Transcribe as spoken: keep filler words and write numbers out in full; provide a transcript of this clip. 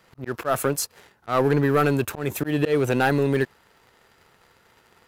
your preference. Uh, we're going to be running the twenty-three today with a nine millimeter.